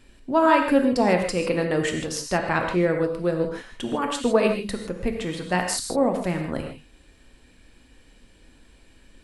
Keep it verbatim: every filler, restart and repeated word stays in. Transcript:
Why couldn't I have taken a notion to step out here with Will to watch the way he took the pictures of that squirrel family?